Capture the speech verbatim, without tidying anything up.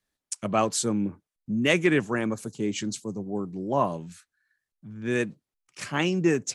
about some negative ramifications for the word love that kind of